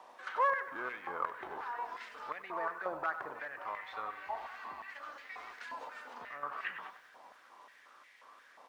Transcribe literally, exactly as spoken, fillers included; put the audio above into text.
Yeah, yeah, okay. Well, anyway, I'm going back to the Benatar, so... Uh,